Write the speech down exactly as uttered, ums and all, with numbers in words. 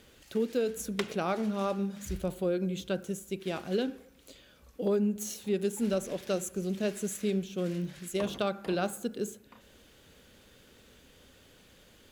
Tote zu beklagen haben. Sie verfolgen die Statistik ja alle. Und wir wissen, dass auch das Gesundheitssystem schon sehr stark belastet ist.